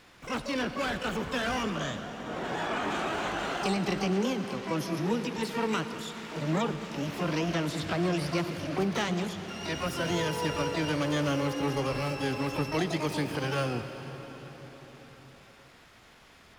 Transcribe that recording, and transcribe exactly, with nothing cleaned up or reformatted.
Pues tiene puertas usted, hombre. El entretenimiento, con sus múltiples formatos, el humor que hizo reír a los españoles de hace cincuenta años. ¿Qué pasaría si a partir de mañana nuestros gobernantes, nuestros políticos en general,